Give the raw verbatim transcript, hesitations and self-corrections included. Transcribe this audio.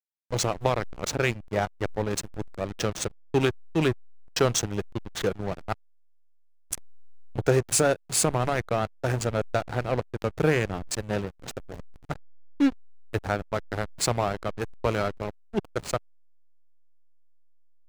osa varkausrinkiä ja poliisin mutkaili Johnson tuli, tuli Johnsonille tutuksi jo nuorena. Mutta sitten se, samaan aikaan hän sanoi, että hän aloitti tuon treenaamisen neljätoista vuotta. Mm. Että hän, vaikka hän samaan aikaan vietti paljon aikaa mutkassa,